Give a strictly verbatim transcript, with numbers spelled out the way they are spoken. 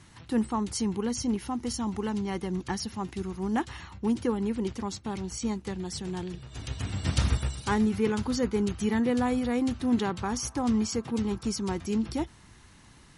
toy ny fampitsiam-bola sy ny fampiasam-bola miady amin'ny asa fampiroroana hoy ny teo anivon'ny Transparency International. Any ivelany kosa dia nidiran'ny lehilahy iray nitondra basy tao amin'ny sekoly ny ankizy madinika